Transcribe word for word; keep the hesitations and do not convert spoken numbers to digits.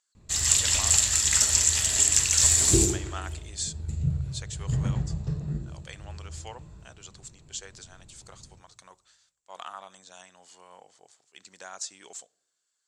zeg maar, wat heel veel meemaken is uh, seksueel geweld uh, op een of andere vorm. Uh, dus dat hoeft niet per se te zijn dat je verkracht wordt, maar het kan ook een bepaalde aanranding zijn of, uh, of, of, of intimidatie of